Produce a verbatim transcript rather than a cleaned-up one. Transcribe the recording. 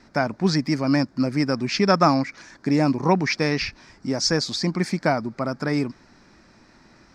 impactar positivamente na vida dos cidadãos, criando robustez e acesso simplificado para atrair